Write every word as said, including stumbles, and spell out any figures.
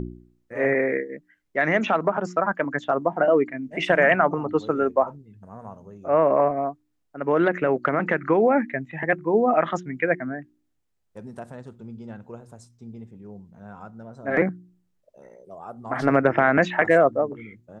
اه. آه، يعني هي مش على البحر الصراحه، كان ما كانتش على البحر قوي، كان في ماشي، احنا شارعين معانا عقبال ما توصل العربيه يا للبحر. ابني، احنا معانا اه العربيه. اه اه. انا بقول لك لو كمان كانت جوه، كان في حاجات جوه ارخص من كده كمان. يا ابني انت عارف يعني إيه تلتمية جنيه؟ يعني كل واحد يدفع ستين جنيه في اليوم، يعني قعدنا مثلا، ايوه. آه، لو قعدنا ما احنا 10 ما ايام دفعناش ندفع حاجه ستمية يعتبر. جنيه فاهم؟